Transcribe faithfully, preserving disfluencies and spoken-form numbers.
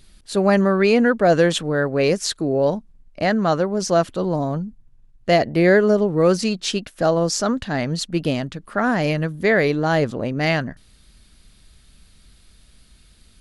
So when Marie and her brothers were away at school and Mother was left alone, that dear little rosy-cheeked fellow sometimes began to cry in a very lively manner.